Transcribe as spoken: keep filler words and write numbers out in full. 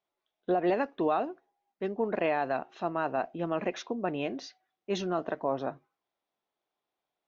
La bleda actual, ben conreada, femada i amb els recs convenients, és una altra cosa.